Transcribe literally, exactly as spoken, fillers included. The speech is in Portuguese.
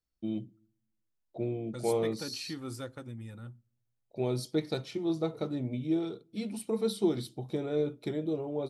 com, As com as, expectativas da academia, né? com as expectativas da academia e dos professores, porque, né, querendo ou não,